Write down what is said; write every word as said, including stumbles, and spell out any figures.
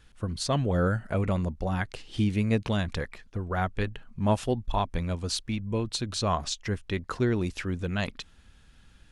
From somewhere out on the black, heaving Atlantic, the rapid, muffled popping of a speedboat's exhaust drifted clearly through the night.